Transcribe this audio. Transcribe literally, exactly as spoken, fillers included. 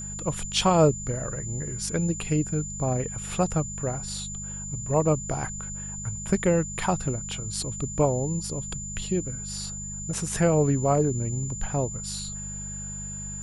of childbearing is indicated by a flatter breast, a broader back, and thicker cartilages of the bones of the pubis, necessarily widening the pelvis.